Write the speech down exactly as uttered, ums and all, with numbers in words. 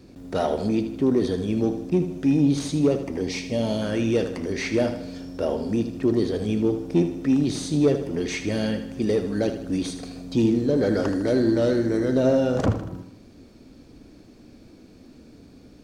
Parmi tous les animaux qui pissent, il n'y a que le chien, il n'y a que le chien. Parmi tous les animaux qui pissent, il n'y a que le chien qui lève la cuisse. La la la la la la la la.